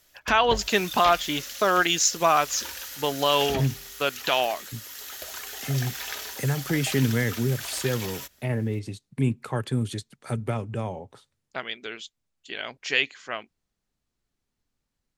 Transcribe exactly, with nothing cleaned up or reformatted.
How is Kenpachi thirty spots below the dog? And, and I'm pretty sure in America we have several animes, just I mean cartoons just about dogs. I mean, there's you know Jake from